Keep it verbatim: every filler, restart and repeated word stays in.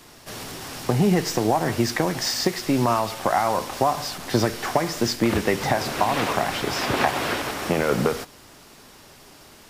When he hits the water, he's going sixty miles per hour plus, which is like twice the speed that they test auto crashes at. You know, the